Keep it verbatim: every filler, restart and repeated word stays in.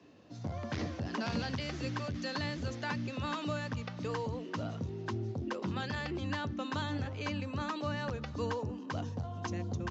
Ganda ndizi kuteleza, staki mambo ya kitonga. Ndo maana ninapambana ili mambo yawe bomba.